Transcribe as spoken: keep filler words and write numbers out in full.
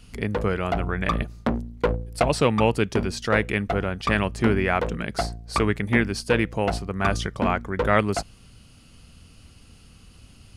input on the René. It's also multed to the strike input on channel two of the Optimix, so we can hear the steady pulse of the master clock regardless